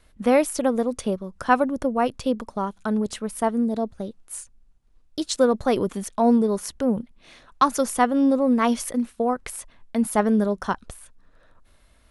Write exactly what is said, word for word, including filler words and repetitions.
There stood a little table covered with a white tablecloth on which were seven little plates, each little plate with its own little spoon, also seven little knives and forks, and seven little cups.